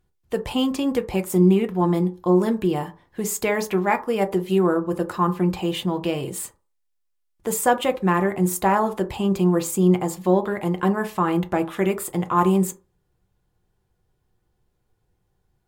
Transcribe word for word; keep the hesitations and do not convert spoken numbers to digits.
The painting depicts a nude woman, Olympia, who stares directly at the viewer with a confrontational gaze. The subject matter and style of the painting were seen as vulgar and unrefined by critics and audience.